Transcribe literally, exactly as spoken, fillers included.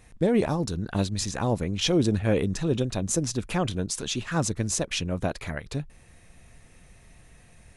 Mary Alden, as Missus Alving, shows in her intelligent and sensitive countenance that she has a conception of that character.